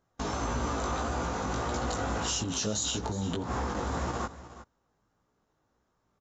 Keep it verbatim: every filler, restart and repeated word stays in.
Сейчас, секунду.